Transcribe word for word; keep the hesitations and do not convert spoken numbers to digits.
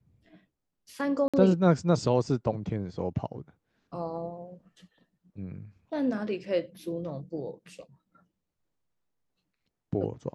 三公里。但是那那时候是冬天的时候跑的。哦。嗯。那哪里可以租那种布偶装？布偶装，